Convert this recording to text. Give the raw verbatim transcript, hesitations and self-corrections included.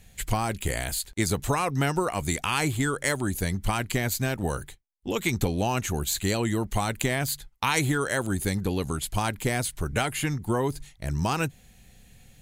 Podcast is a proud member of the I Hear Everything Podcast Network. Looking to launch or scale your podcast? I Hear Everything delivers podcast production, growth, and monetization.